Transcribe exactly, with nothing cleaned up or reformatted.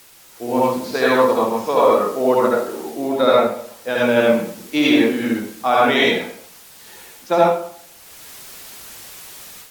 Och hon säger också att hon förordar en E U-armé. Så